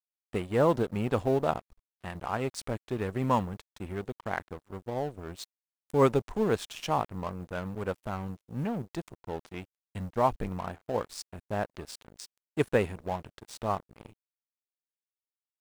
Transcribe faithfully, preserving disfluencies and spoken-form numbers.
They yelled at me to hold up, and I expected every moment to hear the crack of revolvers, for the poorest shot among them would have found no difficulty in dropping my horse at that distance, if they had wanted to stop me.